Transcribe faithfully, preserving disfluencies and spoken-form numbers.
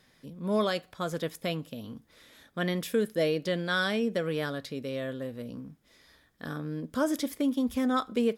more like positive thinking, when in truth they deny the reality they are living. Um, positive thinking cannot be